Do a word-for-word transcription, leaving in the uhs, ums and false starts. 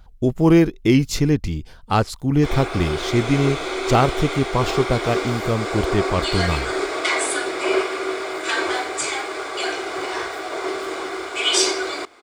ওপরের এই ছেলেটি আজ স্কুলে থাকলে সে দিনে চার থেকে পাঁচশো টাকা ইনকাম করতে পারত না।